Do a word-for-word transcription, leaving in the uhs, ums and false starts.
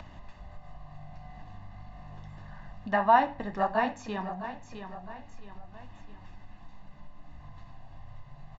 Давай, предлагай тему.